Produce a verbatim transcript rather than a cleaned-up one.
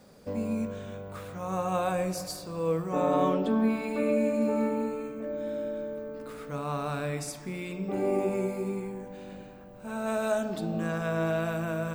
Christ, surround me. Christ, be near and near.